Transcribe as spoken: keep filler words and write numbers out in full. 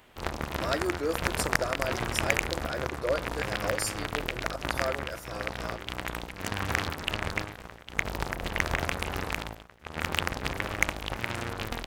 Mayo dürfte zum damaligen Zeitpunkt eine bedeutende Heraushebung und Abtragung erfahren haben.